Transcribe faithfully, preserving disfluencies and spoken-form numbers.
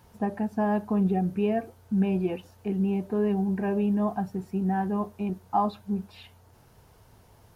Está casada con Jean-Pierre Meyers, el nieto de un rabino asesinado en Auschwitz.